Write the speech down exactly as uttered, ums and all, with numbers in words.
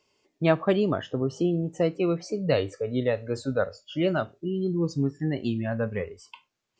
Необходимо, чтобы все инициативы всегда исходили от государств-членов или недвусмысленно ими одобрялись.